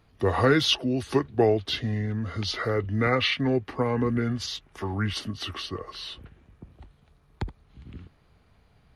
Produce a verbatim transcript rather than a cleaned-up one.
The high school football team has had national prominence for recent success.